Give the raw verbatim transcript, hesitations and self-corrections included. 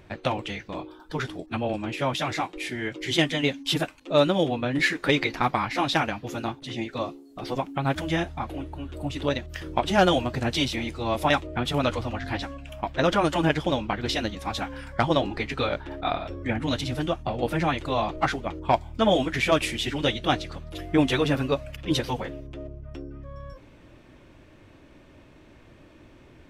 到这个透视图，那么我们需要向上去直线阵列七份，呃，那么我们是可以给它把上下两部分呢进行一个呃缩放，让它中间啊空空空隙多一点。好，接下来呢我们给它进行一个放样，然后切换到着色模式看一下。好，来到这样的状态之后呢，我们把这个线呢隐藏起来，然后呢我们给这个呃圆柱呢进行分段，呃我分上一个二十五段。好，那么我们只需要取其中的一段即可，用结构线分割，并且缩回。